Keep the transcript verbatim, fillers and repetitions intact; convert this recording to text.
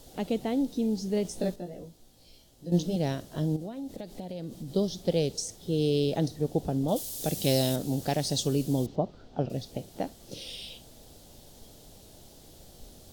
Aquest any quins drets tractareu? Doncs mira, enguany tractarem dos drets que ens preocupen molt perquè encara s'ha assolit molt poc al respecte.